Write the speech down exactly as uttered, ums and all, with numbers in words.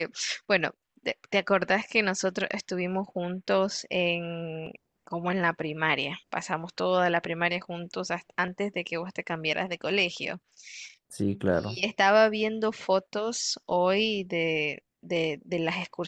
Bueno, ¿te, te acordás que nosotros estuvimos juntos en, como en la primaria? Pasamos toda la primaria juntos hasta antes de que vos te cambiaras de colegio. Sí, claro. Y estaba viendo fotos hoy de, de, de las excursiones